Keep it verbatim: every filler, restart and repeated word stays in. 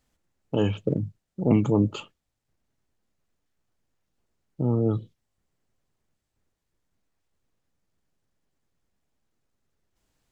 Ahí está, un punto. A ver,